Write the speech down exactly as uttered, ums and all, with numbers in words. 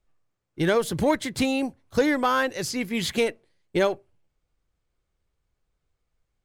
You know, support your team, clear your mind, and see if you just can't, you know,